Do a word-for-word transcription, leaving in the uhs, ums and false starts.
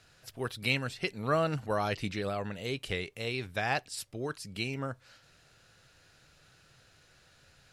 Sports Gamers Hit and Run, where I, T J Lauerman, a k a. That Sports Gamer,